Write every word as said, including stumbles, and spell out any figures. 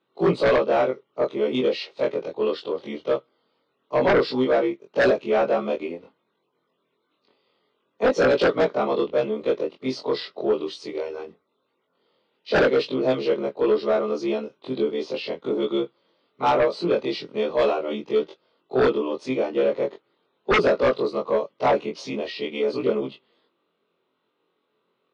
Kuncz Aladár, aki a híres Fekete Kolostort írta, a marosújvári Teleki Ádám meg én. Egyszerre csak megtámadott bennünket egy piszkos, koldus cigánylány. Seregestül hemzsegnek Kolozsváron az ilyen tüdővészesen köhögő, már a születésüknél halálra ítélt, kolduló cigánygyerekek, hozzátartoznak a tájkép színességéhez ugyanúgy,